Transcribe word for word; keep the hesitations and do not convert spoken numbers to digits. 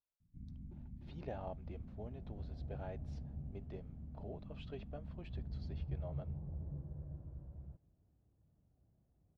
Viele haben die empfohlene Dosis bereits mit dem Brotaufstrich beim Frühstück zu sich genommen.